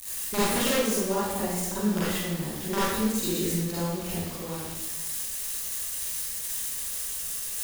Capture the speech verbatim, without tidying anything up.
Temperature is a white-faced, unemotional man who often studios in dull mechanical life.